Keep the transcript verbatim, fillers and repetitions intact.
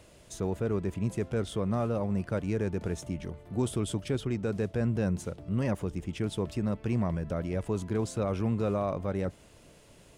să ofere o definiție personală a unei cariere de prestigiu. Gustul succesului de dependență. Nu i-a fost dificil să obțină prima medalie, a fost greu să ajungă la variație.